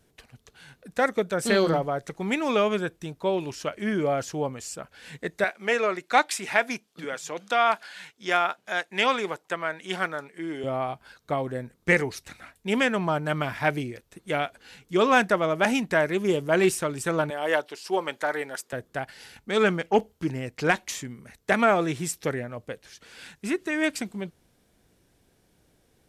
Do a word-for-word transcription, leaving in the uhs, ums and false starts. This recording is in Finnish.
Tarkoittaa seuraavaa, mm. että kun minulle opetettiin koulussa Y A Suomessa, että meillä oli kaksi hävittyä sotaa ja äh, ne olivat tämän ihanan Y A-kauden perustana. Nimenomaan nämä häviöt. Ja jollain tavalla vähintään rivien välissä oli sellainen ajatus Suomen tarinasta, että me olemme oppineet läksymme. Tämä oli historian opetus. Ja sitten yhdeksänkymmentä